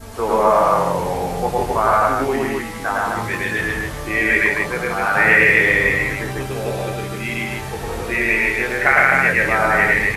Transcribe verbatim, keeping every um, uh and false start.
poco fa lui diciamo, deve, deve confermare questo posto, quindi deve cercare di arrivare